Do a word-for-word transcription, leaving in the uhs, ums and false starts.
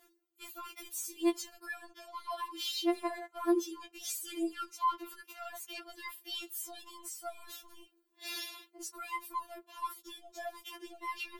If I could see into the ground below, I would shiver. Auntie would be sitting on top of her casket with her feet swinging softly. His grandfather puffed and delicately measured